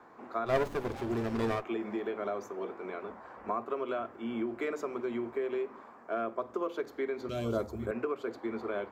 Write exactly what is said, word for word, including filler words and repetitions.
കാലാവസ്ഥ കുറച്ചുകൂടി നമ്മുടെ നാട്ടിലെ ഇന്ത്യയിലെ കാലാവസ്ഥ പോലെ തന്നെയാണ്. മാത്രമല്ല ഈ യു കെനെ സംബന്ധിച്ച് യു കെയിൽ പത്ത് വർഷം എക്സ്പീരിയൻസ് ഉള്ള ഒരാൾക്കും രണ്ട് വർഷം എക്സ്പീരിയൻസ് ഉള്ള